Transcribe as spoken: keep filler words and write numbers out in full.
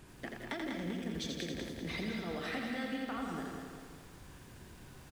أما هذيك مشاكلنا نحلوها وحدنا ببعضنا.